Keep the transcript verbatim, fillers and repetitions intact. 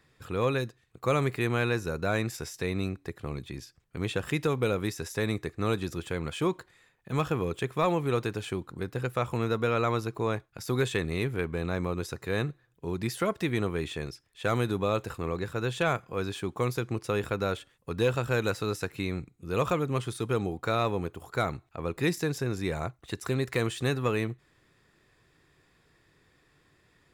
להולד. בכל המקרים האלה זה עדיין Sustaining Technologies. ומי שהכי טוב בלהביא Sustaining Technologies ראשונים לשוק, הם החברות שכבר מובילות את השוק, ותכף אנחנו נדבר על למה זה קורה. הסוג השני, ובעיניי מאוד מסקרן, הוא Disruptive Innovations. שם מדובר על טכנולוגיה חדשה, או איזשהו קונספט מוצרי חדש, או דרך אחרת לעשות עסקים. זה לא חייב להיות משהו סופר מורכב או מתוחכם, אבל קריסטנסן זיהה שצריכים להתקיים שני דברים